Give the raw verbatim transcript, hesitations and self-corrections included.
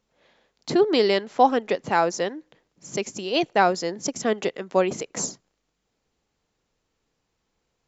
two million four hundred thousand sixty eight thousand six hundred and forty six